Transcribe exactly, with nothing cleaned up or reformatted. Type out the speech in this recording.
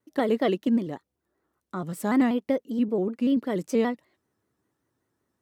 കളി കളിക്കുന്നില്ല. അവസാനായിട്ട് ഈ ബോർഡ് ഗെയിം കളിച്ചയാൾ